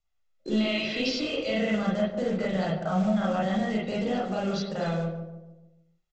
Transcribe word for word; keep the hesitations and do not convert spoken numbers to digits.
L'edifici és rematat pel terrat amb una barana de pedra balustrada.